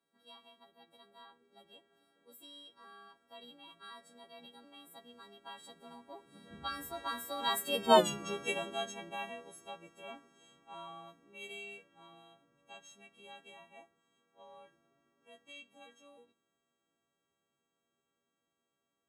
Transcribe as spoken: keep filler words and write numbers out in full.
विज्ञापन तिरंगा लगे। उसी कड़ी में आज नगर निगम में सभी मान्य पार्षदों को पाँच सौ पाँच सौ राष्ट्रीय ध्वज जो तिरंगा झंडा है उसका वितरण मेरे कक्ष में किया गया है और प्रत्येक घर जो